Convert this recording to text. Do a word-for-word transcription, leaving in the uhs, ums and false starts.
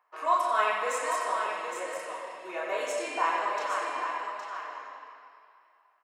Pro-Time Business Talk. We are based in Bangkok, Thailand.